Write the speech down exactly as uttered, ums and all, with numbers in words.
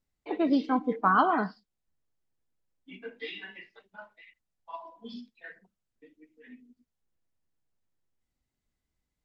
É que a gente não se fala?